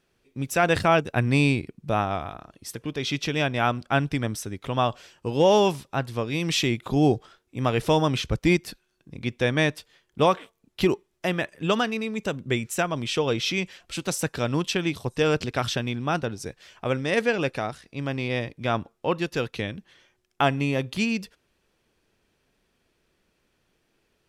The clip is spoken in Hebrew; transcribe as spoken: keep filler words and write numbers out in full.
מצד אחד, אני, בהסתכלות האישית שלי, אני אנטי-ממסדי. כלומר, רוב הדברים שיקרו עם הרפורמה המשפטית, אני אגיד את האמת, לא רק, כאילו, הם לא מעניינים את הביצה במישור האישי, פשוט הסקרנות שלי חותרת לכך שאני אלמד על זה. אבל מעבר לכך, אם אני אהיה גם עוד יותר כן, אני אגיד,